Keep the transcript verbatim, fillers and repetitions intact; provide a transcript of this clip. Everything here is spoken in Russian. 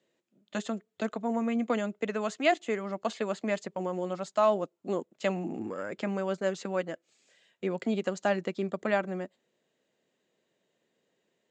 То есть он только, по-моему, я не понял, он перед его смертью или уже после его смерти, по-моему, он уже стал вот, ну, тем, кем мы его знаем сегодня. Его книги там стали такими популярными.